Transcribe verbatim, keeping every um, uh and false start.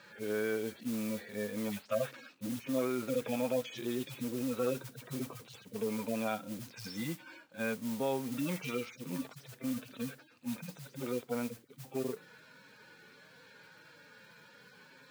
w innych miastach. Musimy zareklamować jakieś główne zalety takiego procesu podejmowania decyzji, bo wydaje mi się, że szczególnie w kwestiach klimatycznych, że w pewien opór